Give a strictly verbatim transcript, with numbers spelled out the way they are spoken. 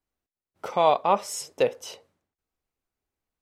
Cá as duit?